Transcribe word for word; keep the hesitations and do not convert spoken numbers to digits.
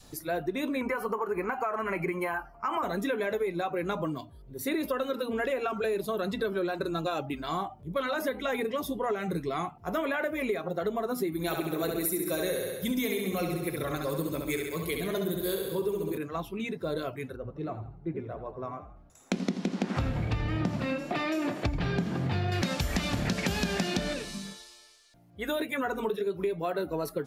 திடீர்னு இந்தியா சுத்த போறதுக்கு என்ன காரணம் நினைக்கிறீங்க? ஆமா, ரஞ்சில விளையாடவே இல்ல, அப்புறம் என்ன பண்ணோம்? இந்த சீரிஸ் தொடங்குறதுக்கு முன்னாடி எல்லா பிளேயர்ஸும் ரஞ்சி டிராஃபில விளையாண்டு இருந்தாங்க அப்படின்னா இப்ப நல்லா செட்டில் ஆகிருக்கலாம், சூப்பரா விளையாண்டு இருக்கலாம். அதான் விளையாடவே இல்லையா, அப்புறம் தடுமாறதான் செய்வீங்க அப்படிங்கிற மாதிரி பேசியிருக்காரு இந்திய அணி முன்னாள் கிரிக்கெட்டரான கௌதம் கம்பீர். ஓகே, என்ன நடந்திருக்கு, கௌதம் கம்பீர் என்னெல்லாம் சொல்லியிருக்காரு அப்படின்றத பத்தி எல்லாம் டீட்டெயிலா பார்க்கலாம். இது வரைக்கும் நடந்து முடிச்சிருக்கக்கூடிய பார்டர் கவாஸ்கர்